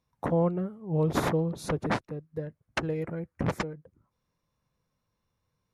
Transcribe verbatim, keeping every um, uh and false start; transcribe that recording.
Corner also suggested that the playwright referred.